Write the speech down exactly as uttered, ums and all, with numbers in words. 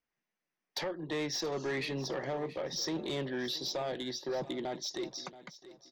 Tartan Day celebrations are held by Saint Andrew's societies throughout the United States.